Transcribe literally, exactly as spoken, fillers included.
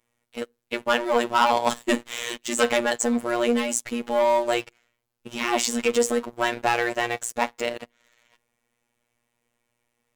it, it went really well. She's like, I met some really nice people. Like, yeah, she's like, it just, like, went better than expected.